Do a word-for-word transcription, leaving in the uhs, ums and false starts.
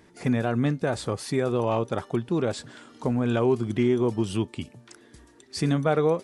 generalmente asociado a otras culturas, como el laúd griego buzuki. Sin embargo,